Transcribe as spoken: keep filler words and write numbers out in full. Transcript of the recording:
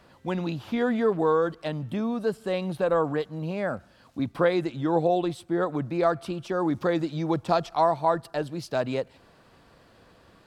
when we hear your word and do the things that are written here. We pray that your Holy Spirit would be our teacher. We pray that you would touch our hearts as we study it.